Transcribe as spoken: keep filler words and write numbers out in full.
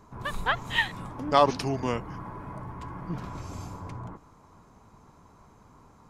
نار تومة